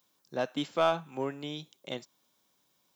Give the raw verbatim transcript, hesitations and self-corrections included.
Latifa, Murni, and